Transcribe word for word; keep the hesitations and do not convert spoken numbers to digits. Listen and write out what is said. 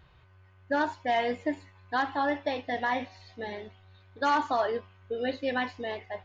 Thus there exists not only data management but also information management and